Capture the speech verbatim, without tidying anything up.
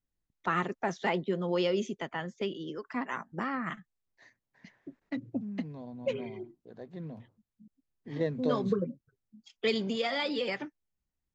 Parta, o sea, yo no voy a visitar tan seguido, caramba. No, no, no, ¿verdad que no? Y No, entonces, bueno, el día de ayer.